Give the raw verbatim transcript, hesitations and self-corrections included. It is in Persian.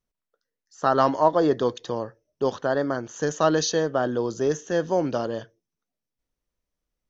سلام آقای دکتر، دختر من سه سالشه و لوزه سوم داره.